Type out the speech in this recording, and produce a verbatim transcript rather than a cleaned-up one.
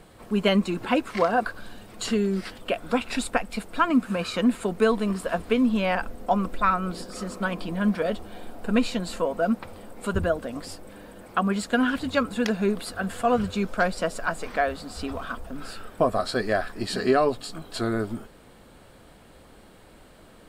We then do paperwork to get retrospective planning permission for buildings that have been here on the plans since nineteen hundred, permissions for them, for the buildings. And we're just going to have to jump through the hoops and follow the due process as it goes and see what happens. Well, that's it, yeah. He, he holds to